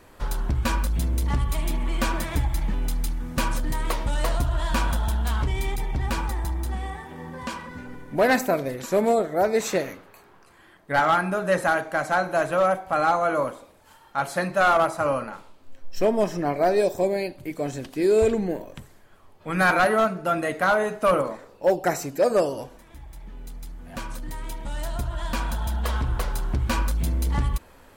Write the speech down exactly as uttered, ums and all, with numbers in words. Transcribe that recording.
Buenas tardes, somos Radio Shake. Grabando desde el Casal de Joves Palau Alós, al centre de Barcelona. Somos una radio joven y con sentido del humor. Una radio donde cabe todo. O casi todo.